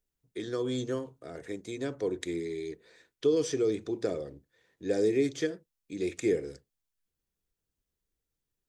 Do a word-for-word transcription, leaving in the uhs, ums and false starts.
Él no vino a Argentina porque todos se lo disputaban, la derecha y la izquierda.